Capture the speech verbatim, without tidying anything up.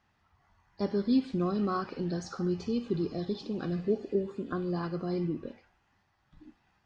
Er berief Neumark in das Komitee für die Errichtung einer Hochofenanlage bei Lübeck.